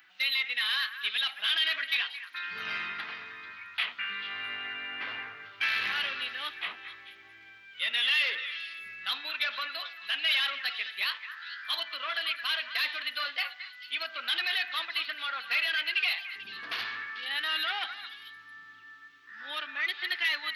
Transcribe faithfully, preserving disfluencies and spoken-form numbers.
ಹದಿನೇಳನೇ ದಿನ ನೀವೆಲ್ಲ ಪ್ರಾಣನೇ ಬಿಡ್ತೀರಾ. ಯಾರು ನೀನು? ಏನೆಲ್ಲ ನಮ್ಮೂರ್ಗೆ ಬಂದು ನನ್ನೇ ಯಾರು ಅಂತ ಕೇಳ್ತೀಯಾ? ಅವತ್ತು ರೋಡಲ್ಲಿ ಕಾರ್ ಡ್ಯಾಶ್ ಹೊಡೆದಿದ್ದು ಅಲ್ದೆ ಇವತ್ತು ನನ್ನ ಮೇಲೆ ಕಾಂಪಿಟೇಷನ್ ಮಾಡೋ ಧೈರ್ಯನ ನಿನಗೆ? ಏನೋ ಮೂರ್ ಮೆಣಸಿನಕಾಯಿ